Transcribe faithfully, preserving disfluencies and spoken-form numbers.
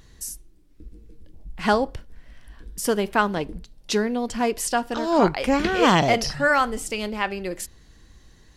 help. So they found like journal type stuff in her oh, car. Oh, God. It, and her on the stand having to explain